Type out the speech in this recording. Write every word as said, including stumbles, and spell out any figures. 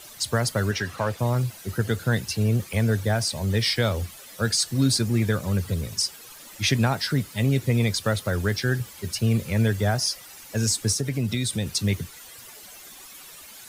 expressed by Richard Carthon, the Cryptocurrent team, and their guests on this show are exclusively their own opinions. You should not treat any opinion expressed by Richard, the team, and their guests as a specific inducement to make a